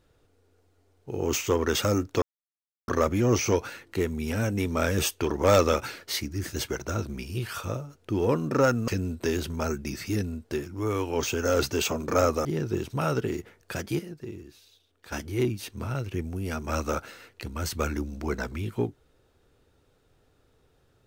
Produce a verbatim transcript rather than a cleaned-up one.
Oh sobresalto rabioso, que mi ánima es turbada. Si dices verdad, mi hija, tu honra no es maldiciente, luego serás deshonrada. Calledes, madre, calledes, calléis, madre muy amada, que más vale un buen amigo